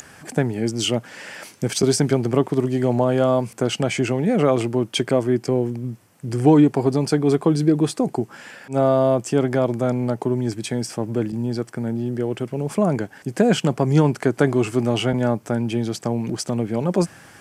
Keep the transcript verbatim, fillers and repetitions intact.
Faktem jest, że w tysiąc dziewięćset czterdziestym piątym roku drugiego maja też nasi żołnierze, aż było ciekawiej, to dwoje pochodzącego z okolic Białegostoku na Tiergarten, na kolumnie zwycięstwa w Berlinie zatknęli biało-czerwoną flagę. I też na pamiątkę tegoż wydarzenia ten dzień został ustanowiony.